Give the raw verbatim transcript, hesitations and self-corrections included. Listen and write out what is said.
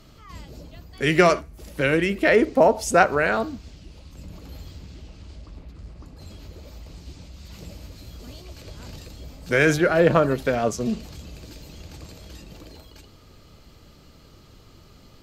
He got thirty K pops that round. There's your eight hundred thousand.